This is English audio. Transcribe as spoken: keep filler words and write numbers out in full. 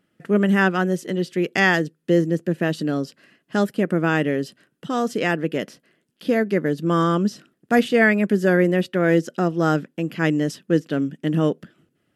women have on this industry as business professionals, healthcare providers, policy advocates, caregivers, moms, by sharing and preserving their stories of love and kindness, wisdom, and hope.